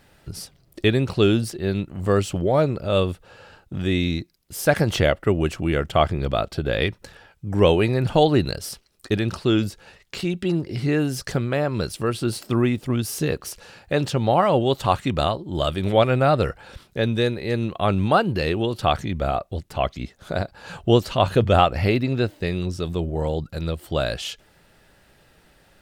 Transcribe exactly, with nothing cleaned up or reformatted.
It includes in verse one of the second chapter, which we are talking about today, growing in holiness. It includes keeping his commandments, verses three through six. And tomorrow we'll talk about loving one another. And then in on Monday we'll talk about we'll talk we'll talk about hating the things of the world and the flesh.